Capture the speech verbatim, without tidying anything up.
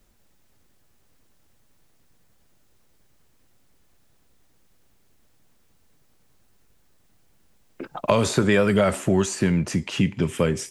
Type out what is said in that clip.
Oh, so the other guy forced him to keep the fights